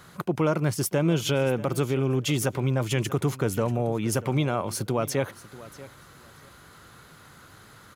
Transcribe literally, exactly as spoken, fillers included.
popularne systemy, że bardzo wielu ludzi zapomina wziąć gotówkę z domu i zapomina o sytuacjach,